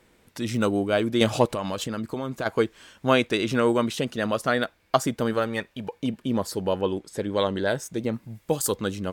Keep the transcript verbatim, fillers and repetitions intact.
zsinagógájuk, de ilyen hatalmas. Én amikor mondták, hogy van itt egy zsinagóga, amit senki nem használ, én azt hittem, hogy valamilyen ima, ima szoba valószerű valami lesz, de egy ilyen baszott nagy zsinagóga.